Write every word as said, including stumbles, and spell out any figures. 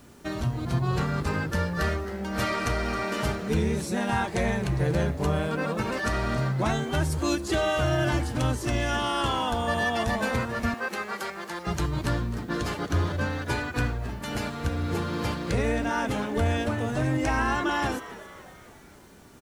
Dice la gente del pueblo cuando escucho la explosión, el avión vuelto de llamas